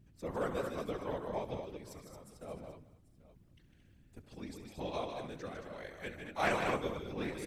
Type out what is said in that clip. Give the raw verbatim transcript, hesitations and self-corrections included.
So her and this other girl call the police on that. So the police pull up in the driveway, and, and I don't know the police.